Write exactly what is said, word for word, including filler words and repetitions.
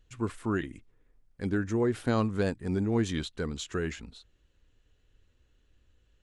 were free, and their joy found vent in the noisiest demonstrations.